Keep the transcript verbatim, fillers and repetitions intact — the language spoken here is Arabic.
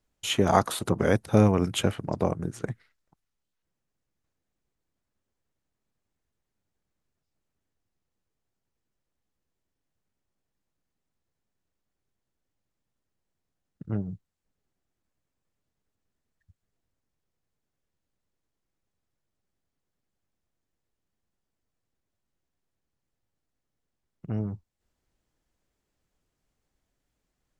ماشية عكس طبيعتها، ولا انت شايف الموضوع عامل ازاي؟ مم. مم.